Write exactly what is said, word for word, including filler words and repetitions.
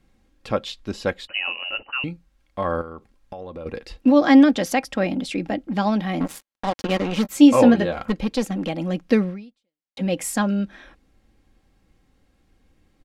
touched the sex toy are all about it. Well, and not just sex toy industry, but Valentine's altogether. You should see some oh, of the, yeah. the pitches I'm getting, like the reach to make some